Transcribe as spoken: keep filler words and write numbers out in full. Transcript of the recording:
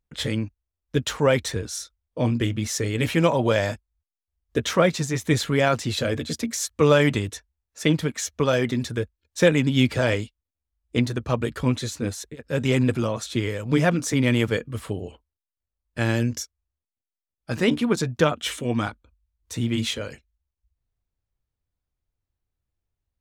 watching The Traitors on B B C. And if you're not aware, The Traitors is this reality show that just exploded, seemed to explode into the, certainly in the U K, into the public consciousness at the end of last year. We haven't seen any of it before. And I think it was a Dutch format T V show.